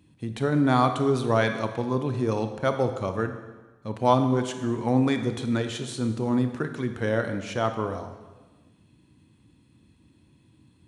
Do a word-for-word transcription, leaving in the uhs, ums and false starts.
He turned now to his right up a little hill, pebble-covered, upon which grew only the tenacious and thorny prickly pear and chaparral.